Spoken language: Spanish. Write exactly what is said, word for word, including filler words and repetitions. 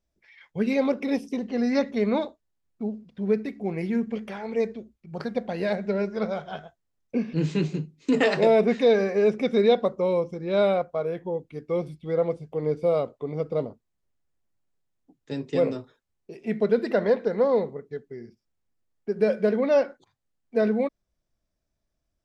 Oye, amor, ¿qué es el que le diga que no? Tú, tú vete con ellos, pues, acá, hombre, tú, bótate para allá, te voy a decir. No, es que, es que sería para todos, sería parejo que todos estuviéramos con esa, con esa trama. Te Bueno, entiendo. hi- hipotéticamente, ¿no? Porque, pues, de, de- de alguna, de alguna